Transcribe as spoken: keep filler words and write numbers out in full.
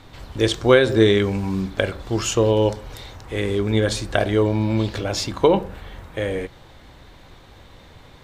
Después de un percurso eh, universitario muy clásico, eh,